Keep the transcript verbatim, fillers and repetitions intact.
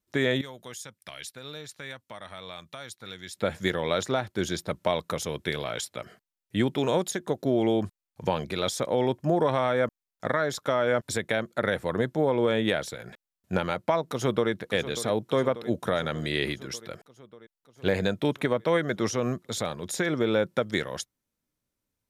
joukoissa taistelleista ja parhaillaan taistelevista virolaislähtöisistä palkkasotilaista. Jutun otsikko kuuluu "Vankilassa ollut murhaaja, raiskaaja sekä reformipuolueen jäsen. Nämä palkkasoturit edesauttoivat Ukrainan miehitystä." Lehden tutkiva toimitus on saanut selville, että Virosta